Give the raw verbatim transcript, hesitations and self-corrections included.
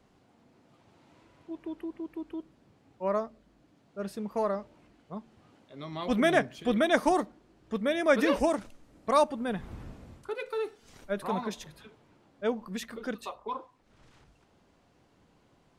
Тут, тут, тут, тут, тут. Хора. Търсим хора. А? Едно малко под мене! Момче. Под мене хор! Под мене има къде? Един хор! Право под мене! Къде, къде? Ето тук на къщичката. Ево, виж как кърчи.